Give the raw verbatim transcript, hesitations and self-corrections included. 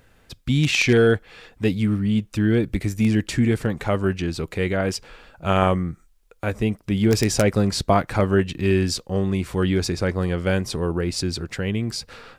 Be sure that you read through it, because these are two different coverages, okay, guys? Um, I think the U S A Cycling spot coverage is only for U S A Cycling events or races or trainings.